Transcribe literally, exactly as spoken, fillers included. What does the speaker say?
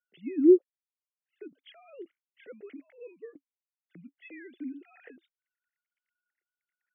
You? Said the child, trembling all over, and with tears in his eyes.